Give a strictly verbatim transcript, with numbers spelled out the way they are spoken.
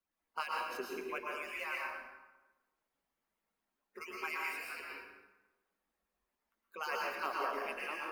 อ่านหนังสือวันนี้หรือยังรู้ไหมกลายเป็นข่าวใหญ่ไปแล้ว